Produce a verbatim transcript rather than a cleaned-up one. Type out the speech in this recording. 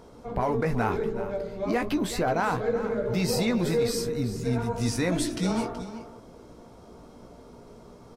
Paulo Bernardo. E aqui no Ceará, dizíamos e, diz, e, e dizemos que